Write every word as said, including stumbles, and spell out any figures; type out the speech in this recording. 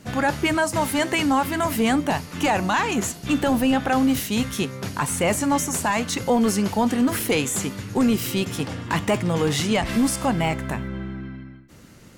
por apenas noventa e nove reais e noventa centavos. Quer mais? Então venha para a Unifique. Acesse nosso site ou nos encontre no Face. Unifique, a tecnologia nos conecta.